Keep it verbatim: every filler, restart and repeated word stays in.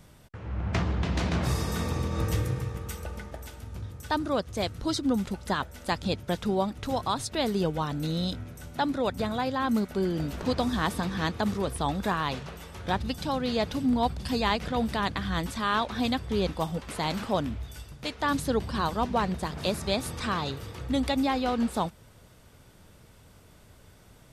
ตำรวจเจ็บผู้ชุมนุมถูกจับจากเหตุประท้วงทั่วออสเตรเลียวานนี้ตำรวจยังไล่ล่ามือปืนผู้ต้องหาสังหารตำรวจสองรายรัฐวิกตอเรียทุ่มงบขยายโครงการอาหารเช้าให้นักเรียนกว่า หกแสน คนติดตามสรุปข่าวรอบวันจาก เอส บี เอส ไทยหนึ่งกันยายนสอง